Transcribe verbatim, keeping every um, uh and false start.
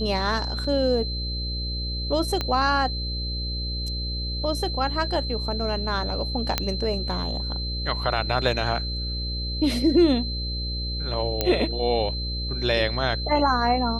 เงี้ยคือรู้สึกว่ารู้สึกว่าถ้าเกิดอยู่คอนโดนานๆแล้วก็คงกัดลิ้นตัวเองตายอะค่ะ เอาขนาดนั้นเลยนะฮะเราโอ้รุนแรงมากใจร้ายเนาะ